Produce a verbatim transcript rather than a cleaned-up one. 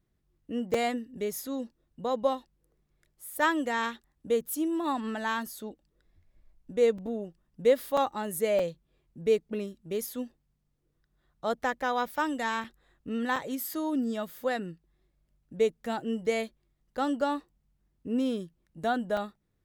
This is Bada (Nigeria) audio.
Ndem besu bobo, sanga betimọ mlansu, bebu befo onze bekpli besu. Ọtakawafanga mla isu nyiọfuẹm bekan nde kọngọn ni dọndọn.